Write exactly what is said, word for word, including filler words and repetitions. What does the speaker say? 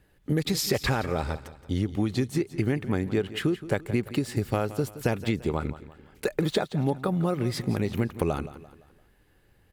مےٚ چھےٚ سیٹھاہ راحت یہ بوزتھ ز ایونٹ منیجر چھ تقریب کس حفاظتس ترجیح دوان تہٕ أمس چھ اکھ مکمل رسک مینجمنٹ پلان۔